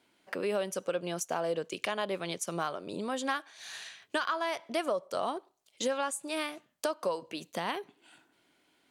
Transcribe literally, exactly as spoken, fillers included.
Takovýho něco podobného stále do té Kanady, o něco málo míň možná. No ale jde o to, že vlastně to koupíte